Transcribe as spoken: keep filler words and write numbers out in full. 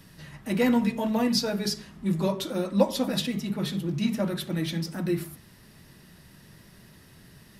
Again, on the online service, we've got uh, lots of S J T questions with detailed explanations and a